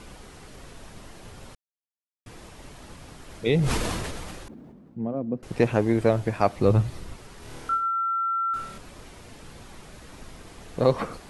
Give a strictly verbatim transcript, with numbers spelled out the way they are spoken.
ايه؟ مرة بس يا حبيبي تعمل في حفلة ده. أهو.